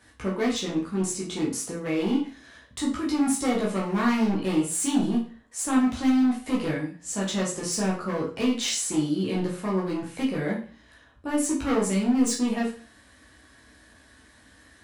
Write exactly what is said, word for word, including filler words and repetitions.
Progression constitutes the ray to put instead of a line A C some plane figure, such as the circle H C in the following figure, by supposing, as we have